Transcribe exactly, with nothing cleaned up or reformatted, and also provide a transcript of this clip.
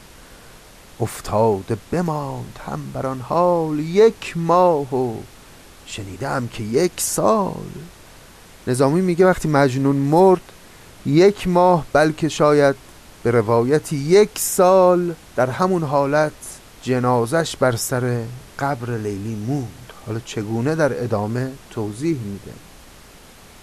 افتاده بماند هم بر آن حال یک ماه و شنیدم که یک سال. نظامی میگه وقتی مجنون مرد یک ماه بلکه شاید به روایتی یک سال در همون حالت جنازش بر سر قبر لیلی موند. حالا چگونه در ادامه توضیح میده.